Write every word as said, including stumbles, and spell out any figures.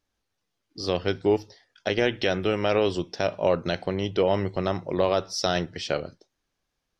زاهد گفت اگر گندم مرا زودتر آرد نکنی دعا میکنم الاغت سنگ بشود.